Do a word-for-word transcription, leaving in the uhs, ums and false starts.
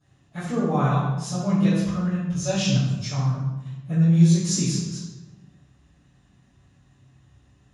After a while, someone gets permanent possession of the charm, and the music ceases.